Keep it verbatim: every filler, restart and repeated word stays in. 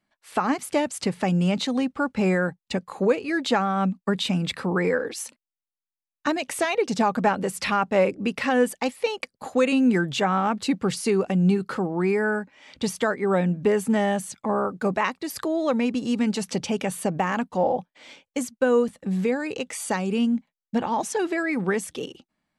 Five steps to financially prepare to quit your job or change careers. I'm excited to talk about this topic because I think quitting your job to pursue a new career, to start your own business, or go back to school, or maybe even just to take a sabbatical is both very exciting, but also very risky.